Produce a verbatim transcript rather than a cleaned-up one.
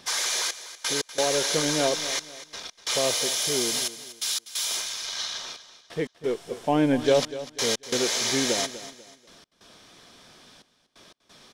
Water coming up, plastic tube. Take the, the fine adjustment to get it to do that.